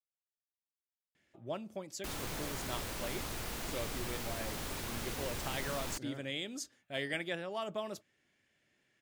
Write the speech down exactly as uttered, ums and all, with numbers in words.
one point six for pools not played. So if you win, like, you pull a tiger on Stephen yeah. Ames, uh, you're going to get a lot of bonus.